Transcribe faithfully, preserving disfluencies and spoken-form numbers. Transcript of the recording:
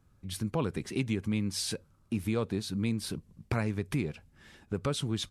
Just in politics, idiot means, idiotis means privateer. The person who is